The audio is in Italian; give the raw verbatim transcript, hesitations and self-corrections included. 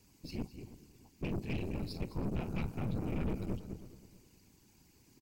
Sì, mentre la seconda a causa della pioggia.